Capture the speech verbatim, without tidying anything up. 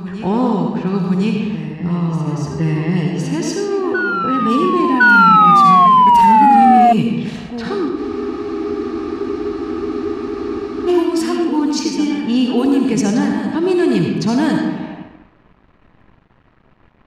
어, 그러고 보니 네, 어, 세수. 네, 세수의 매일매일 하는 거지만 당근 이름이 참 삼구칠이오님께서는 현민우님, 저는